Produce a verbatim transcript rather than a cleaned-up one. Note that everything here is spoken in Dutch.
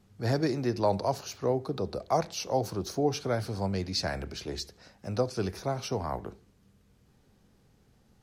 We hebben in dit land afgesproken dat de arts over het voorschrijven van medicijnen beslist. En dat wil ik graag zo houden.